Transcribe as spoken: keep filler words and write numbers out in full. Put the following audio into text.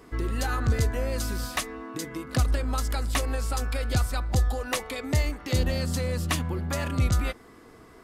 Te la mereces. Dedicarte más canciones aunque ya sea poco lo que me intereses. Volver ni pie.